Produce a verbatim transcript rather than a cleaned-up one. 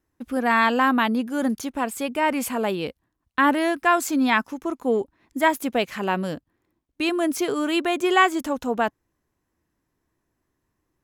जायफोरा लामानि गोरोन्थि फारसे गारि सालायो आरो गावसिनि आखुफोरखौ जास्टिफाइ खालामो, बे मोनसे ओरैबायदि लाजिथावथाव बाथ्रा!